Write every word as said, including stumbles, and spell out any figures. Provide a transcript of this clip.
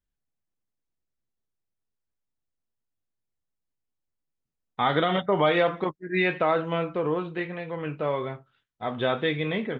आगरा में तो भाई आपको फिर ये ताजमहल तो रोज देखने को मिलता होगा। आप जाते कि नहीं?